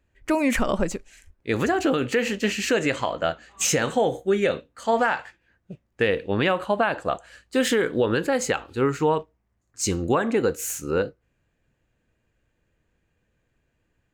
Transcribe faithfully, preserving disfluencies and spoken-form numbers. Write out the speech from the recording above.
终于扯了回去。也不叫这这是这是设计好的，前后呼应 call back。 对，我们要 call back 了，就是我们在想，就是说景观这个词